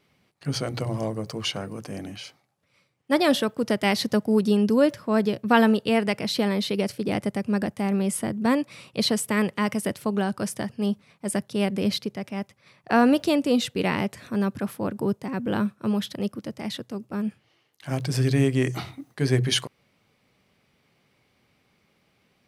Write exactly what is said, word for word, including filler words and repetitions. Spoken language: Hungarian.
Köszöntöm a hallgatóságot én is. Nagyon sok kutatásotok úgy indult, hogy valami érdekes jelenséget figyeltetek meg a természetben, és aztán elkezdett foglalkoztatni ez a kérdés titeket. Miként inspirált a napraforgó tábla a mostani kutatásotokban? Hát ez egy régi középiskolai